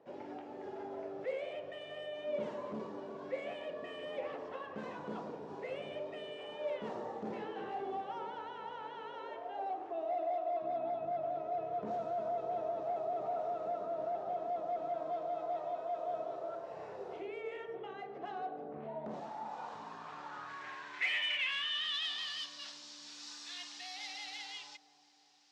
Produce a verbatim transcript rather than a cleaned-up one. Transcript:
Feed me! Feed me! Yes, feed me till I want no more. Here's my cup.